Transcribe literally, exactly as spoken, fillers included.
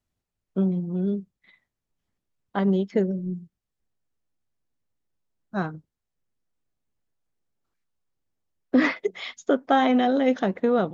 อืมอันนี้คือค่ะ สไตล์นั้นเลยค่ะคือแบบ